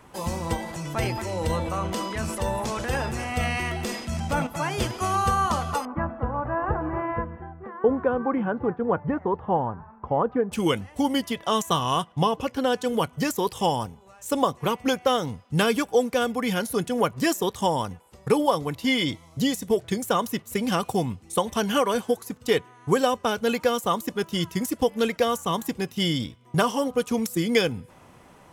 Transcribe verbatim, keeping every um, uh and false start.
โอ้ไฟโกต้องยโสเด้อแม่บังไฟโกต้องยโสเด้อแม่องค์การบริหารส่วนจังหวัดยโสธรขอเชิญชวนผู้มีจิตอาสามาพัฒนาจังหวัดยโสธรสมัครรับเลือกตั้งนายกองค์การบริหารส่วนจังหวัดยโสธรระหว่างวันที่ ยี่สิบหกถึงสามสิบ สิงหาคม สองพันห้าร้อยหกสิบเจ็ด เวลา แปดนาฬิกาสามสิบนาที ถึง สิบหกนาฬิกาสามสิบนาที ณ ห้องประชุมสีเงิน